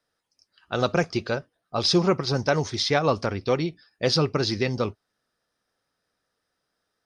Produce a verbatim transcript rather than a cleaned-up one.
En la pràctica, el seu representant oficial al territori és el president del club.